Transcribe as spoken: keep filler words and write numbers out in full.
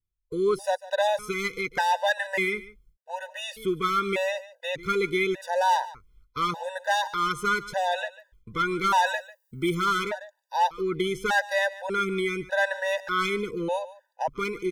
ओ सत्रह से इक्यावन में पूर्वी सूबा में देखल गेल छला आ हुनका आशा छल बंगाल, बिहार आ उड़ीसा के पुनः नियंत्रण में आइन ओ अपन